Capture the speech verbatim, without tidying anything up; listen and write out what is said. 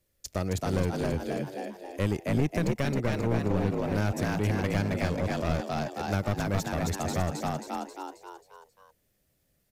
mistä löytyy. Eli eniten se kännykän ruudulla nyt näet sen, kun ihminen kännykällä ottaa, että nämä kaksi mestaa mistä saat.